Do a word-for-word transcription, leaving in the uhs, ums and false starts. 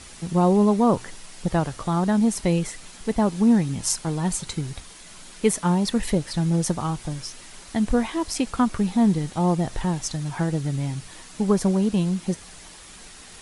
Raoul awoke, without a cloud on his face, without weariness or lassitude. His eyes were fixed on those of Athos, and perhaps he comprehended all that passed in the heart of the man who was awaiting his